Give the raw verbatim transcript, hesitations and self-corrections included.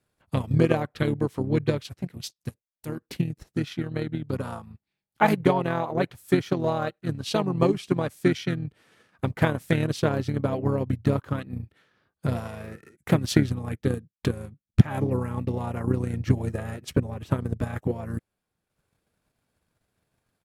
uh, mid-October for wood ducks. I think it was the thirteenth this year maybe, but um, I had gone out. I like to fish a lot. In the summer, most of my fishing, I'm kind of fantasizing about where I'll be duck hunting uh, come the season. I like to, to paddle around a lot. I really enjoy that. Spend a lot of time in the backwater.